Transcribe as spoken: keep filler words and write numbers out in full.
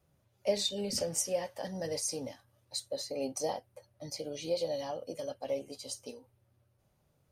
És llicenciat en medicina, especialitzat en cirurgia general i de l'aparell digestiu.